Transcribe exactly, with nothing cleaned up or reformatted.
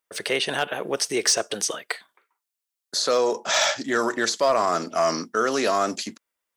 verification? How, what's the acceptance like? So you're you're spot on. Um, early on, people